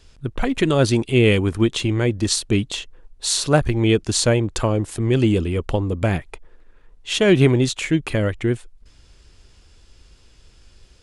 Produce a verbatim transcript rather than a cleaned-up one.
The patronising air with which he made this speech, slapping me at the same time familiarly upon the back, showed him in his true character of